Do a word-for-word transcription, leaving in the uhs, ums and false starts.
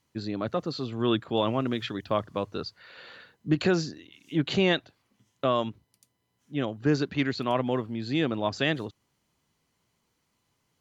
museum. I thought this was really cool. I wanted to make sure we talked about this because you can't, um, you know, visit Petersen Automotive Museum in Los Angeles.